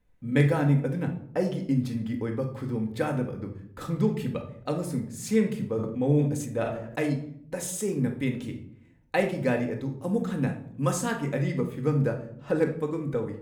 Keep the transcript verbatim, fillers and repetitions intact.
Mechanic ꯑꯗꯨꯅ ꯑꯩꯒꯤ ꯏꯟꯖꯤꯟꯒꯤ ꯑꯣꯏꯕ ꯈꯨꯗꯣꯡꯆꯥꯗꯕ ꯑꯗꯨ ꯈꯪꯗꯣꯛꯈꯤꯕ ꯑꯃꯁꯨꯡ ꯁꯦꯝꯈꯤꯕ ꯃꯑꯣꯡ ꯑꯁꯤꯗ ꯑꯩ ꯇꯁꯦꯡꯅ ꯄꯦꯟꯈꯤ꯫ ꯑꯩꯒꯤ ꯒꯥꯔꯤ ꯑꯗꯨ ꯑꯃꯨꯛ ꯍꯟꯅ ꯃꯁꯥꯒꯤ ꯑꯔꯤꯕ ꯐꯤꯕꯝꯗ ꯍꯜꯂꯛꯄꯒꯨꯝ ꯇꯧꯏ꯫